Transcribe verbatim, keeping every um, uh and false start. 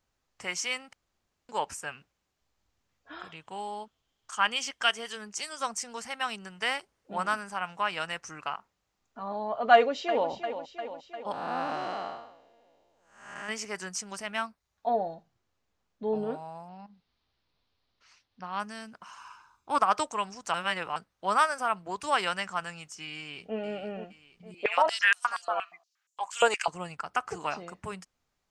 대신 친구 없음. 그리고 간이식까지 해주는 찐우정 친구 세 명 있는데 음. 원하는 사람과 연애 불가. 어, 나 이거 쉬워. 아, 이거 쉬워. 아, 이거 쉬워. 어. 간이식 해주는 친구 세 명? 어. 너는? 어. 나는 아, 어 나도 그럼 후자. 왜냐면 원- 원하는 사람 모두와 연애 가능이지. 응, 응, 응. 이, 이 연애를 하는 사람이. 어 그러니까 그러니까 딱 그거야. 그치. 그 포인트.